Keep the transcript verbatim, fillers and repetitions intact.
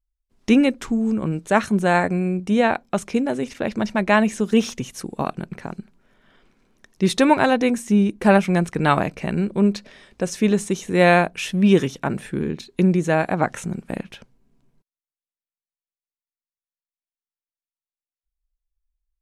Dinge tun und Sachen sagen, die er aus Kindersicht vielleicht manchmal gar nicht so richtig zuordnen kann. Die Stimmung allerdings, die kann er schon ganz genau erkennen und dass vieles sich sehr schwierig anfühlt in dieser Erwachsenenwelt.